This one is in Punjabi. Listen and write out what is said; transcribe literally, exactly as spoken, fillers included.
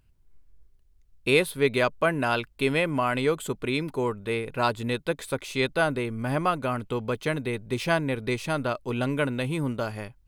ਇਸ ਵਿਗਿਆਪਨ ਨਾਲ ਕਿਵੇਂ ਮਾਣਯੋਗ ਸੁਪਰੀਮ ਕੋਰਟ ਦੇ ਰਾਜਨੀਤਕ ਸ਼ਖ਼ਸੀਅਤਾਂ ਦੇ ਮਹਿਮਾਗਾਨ ਤੋਂ ਬਚਣ ਦੇ ਦਿਸ਼ਾ ਨਿਰਦੇਸ਼ਾਂ ਦਾ ਉਲੰਘਣ ਨਹੀਂ ਹੁੰਦਾ ਹੈ।